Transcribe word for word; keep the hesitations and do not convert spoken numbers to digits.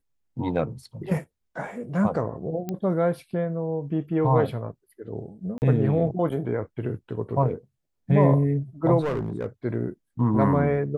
になるんですか？いえ、なんか、大元外資系の ビーピーオー 会社なんですけど、なんか日本法人でやってるってことで、まあ、グローバルにやってる名前の